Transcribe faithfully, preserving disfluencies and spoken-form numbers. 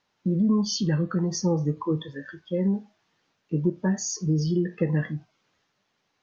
Il initie la reconnaissance des côtes africaines et dépasse les îles Canaries.